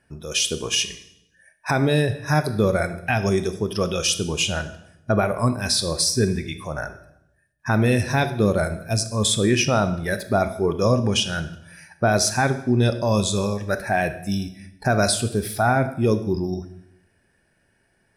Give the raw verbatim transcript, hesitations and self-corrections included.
داشته باشیم. همه حق دارند عقاید خود را داشته باشند و بر آن اساس زندگی کنند. همه حق دارند از آسایش و امنیت برخوردار باشند و از هر گونه آزار و تعدی توسط فرد یا گروه